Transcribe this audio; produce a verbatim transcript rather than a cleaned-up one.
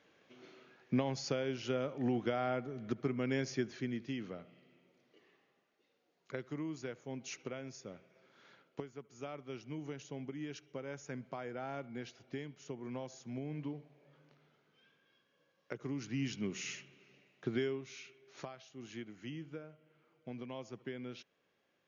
não seja lugar de permanência definitiva. A cruz é fonte de esperança, pois apesar das nuvens sombrias que parecem pairar neste tempo sobre o nosso mundo, a cruz diz-nos que Deus faz surgir vida onde nós apenas